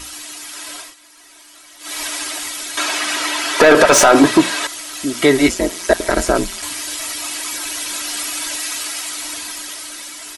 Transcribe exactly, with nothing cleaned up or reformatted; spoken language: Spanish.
Ser Tarzán. ¿Qué dice? Ser Tarzán.